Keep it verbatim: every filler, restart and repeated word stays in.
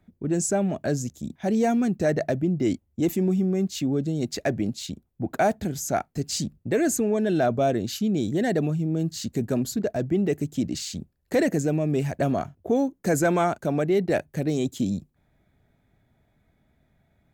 wajen samun arziki har ya manta da abin da ya fi muhimmanci wajen ya ci abinci, buƙatarsa ta ci. Darasin wannan labarin shine yana da muhimmanci ka gamsu da abin da kake da shi. Kada ka zama mai haɗama ko ka zama kamar yadda karen yake yi.